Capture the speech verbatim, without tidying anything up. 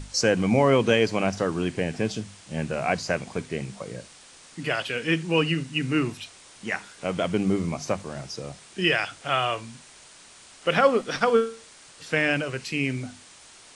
said Memorial Day is when I started really paying attention, and uh, I just haven't clicked in quite yet. Gotcha. It, well, you, you moved. Yeah, I've, I've been moving my stuff around, so. Yeah. Um, but how how is a fan of a team